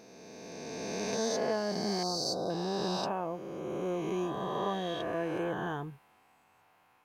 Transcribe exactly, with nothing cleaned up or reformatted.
How will we win Vietnam?